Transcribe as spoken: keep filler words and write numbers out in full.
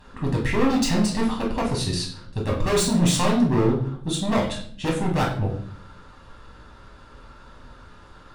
with the purely tentative hypothesis that the person who signed the will was not Jeffrey Blackmore.